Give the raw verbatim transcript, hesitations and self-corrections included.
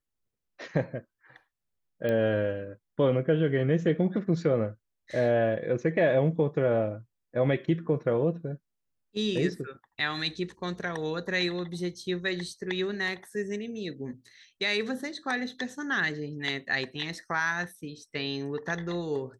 É, pô, eu nunca joguei, nem sei como que funciona. É, eu sei que é, é um contra. É uma equipe contra outra, né? É Isso, isso? é uma equipe contra a outra e o objetivo é destruir o Nexus inimigo. E aí você escolhe os personagens, né? Aí tem as classes, tem lutador,